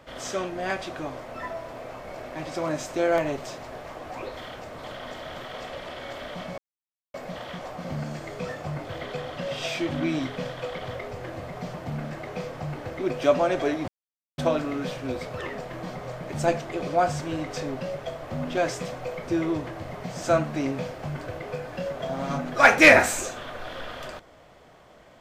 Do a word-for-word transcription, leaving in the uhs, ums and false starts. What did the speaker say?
It's so magical. I just want to stare at it. Should we? You would jump on it, but you totally lose shoes. It's like it wants me to just do something uh, like this.